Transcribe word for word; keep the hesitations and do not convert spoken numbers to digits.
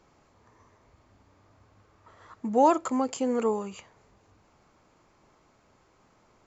борг макинрой